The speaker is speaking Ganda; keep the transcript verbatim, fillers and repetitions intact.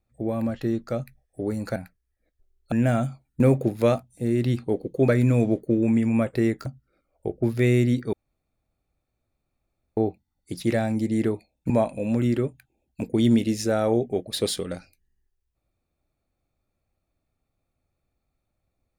obw'amateeka obwenkana na n'okuva eri okukuuma balina obukuumi mu mateeka okuva eri ekirangiriro ma omuliro mu kuyimirizaawo okusosola.